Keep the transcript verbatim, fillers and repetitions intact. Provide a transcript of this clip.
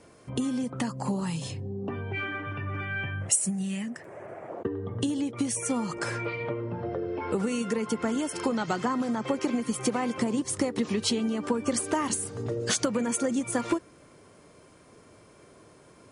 или такой? Снег или песок? Выиграйте поездку на Багамы на покерный фестиваль «Карибское приключение Покер Старс», чтобы насладиться покером.